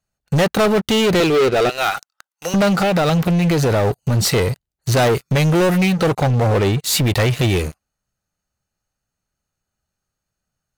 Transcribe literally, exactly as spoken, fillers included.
Netravati railway दालांआ मुंदांखा दालांफोरनि गेजेराव मोनसे जाय मेंगलरनि दरखं महरै सिबिथाय होयो।